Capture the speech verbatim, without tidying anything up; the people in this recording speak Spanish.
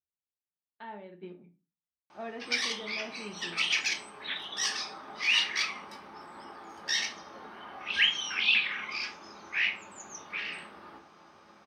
A ver, dime. Ahora sí estoy yo en la difícil.